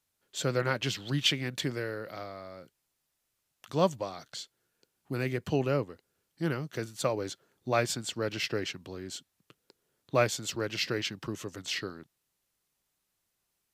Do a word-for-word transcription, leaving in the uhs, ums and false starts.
So they're not just reaching into their uh, glove box when they get pulled over. You know, because it's always license, registration, please. License, registration, proof of insurance.